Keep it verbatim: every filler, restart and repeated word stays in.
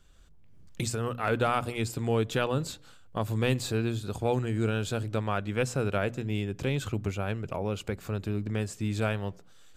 is het een uitdaging, is het een mooie challenge. Maar voor mensen, dus de gewone wielrenners zeg ik dan maar, die wedstrijd rijdt en die in de trainingsgroepen zijn, met alle respect voor natuurlijk de mensen die zijn, want